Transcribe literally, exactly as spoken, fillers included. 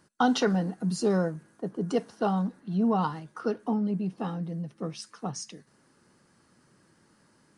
Unterman observed that the diphthong "ui" could only be found in the first cluster.